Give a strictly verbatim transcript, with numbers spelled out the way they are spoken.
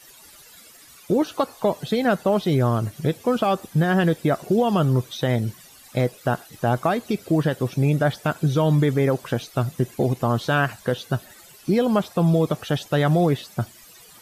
Uskotko sinä tosiaan, nyt kun sä oot nähnyt ja huomannut sen, että tämä kaikki kusetus niin tästä zombiviruksesta, nyt puhutaan sähköstä, ilmastonmuutoksesta ja muista,